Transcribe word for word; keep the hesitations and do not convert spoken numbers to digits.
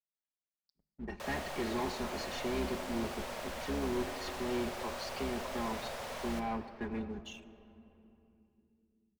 The fact is also associated with a two-week display of scarecrows throughout the village.